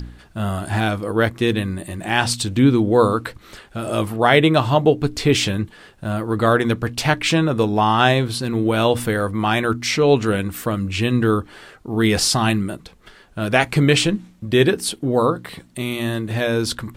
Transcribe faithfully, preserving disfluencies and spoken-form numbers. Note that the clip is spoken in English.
uh, have erected and, and asked to do the work uh, of writing a humble petition uh, regarding the protection of the lives and welfare of minor children from gender reassignment. Uh, that commission did its work and has com-